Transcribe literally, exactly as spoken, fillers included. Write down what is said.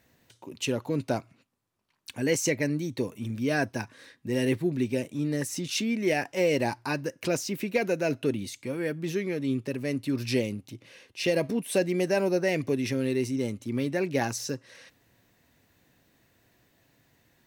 ci racconta Alessia Candito, inviata della Repubblica in Sicilia, era ad classificata ad alto rischio, aveva bisogno di interventi urgenti. C'era puzza di metano da tempo, dicevano i residenti, ma i dal gas